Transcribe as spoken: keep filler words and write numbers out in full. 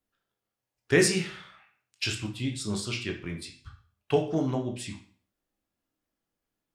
Тези честоти са на същия принцип. Толкова много психо